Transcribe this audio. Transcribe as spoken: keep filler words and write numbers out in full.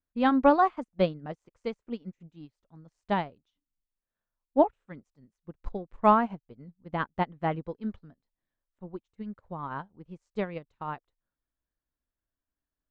the umbrella has been most successfully introduced on the stage. What, for instance, would Paul Pry have been without that valuable implement for which to inquire with his stereotyped